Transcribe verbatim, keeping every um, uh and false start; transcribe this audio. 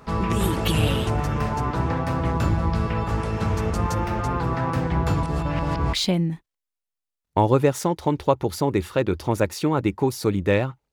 Chaîne. En reversant trente-trois pour cent des frais de transaction à des causes solidaires,